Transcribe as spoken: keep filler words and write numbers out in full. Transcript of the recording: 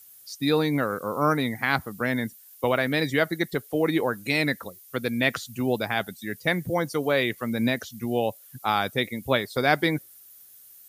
stealing or, or earning half of Brandon's. But what I meant is you have to get to forty organically for the next duel to happen. So you're ten points away from the next duel uh, taking place. So that being